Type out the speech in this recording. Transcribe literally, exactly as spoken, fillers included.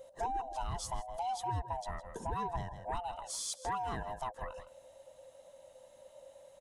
Who would guess that these weapons are moving, ready to spring out of the prey?